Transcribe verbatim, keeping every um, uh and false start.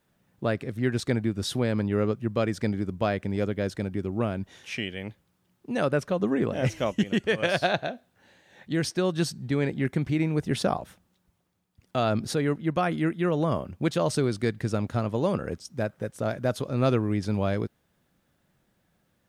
Like if you're just going to do the swim and your your buddy's going to do the bike and the other guy's going to do the run. Cheating. No, that's called the relay. That's called being a puss. You're still just doing it. You're competing with yourself. Um, so you're you're by you're you're alone, which also is good because I'm kind of a loner. It's that that's uh, that's another reason why it was.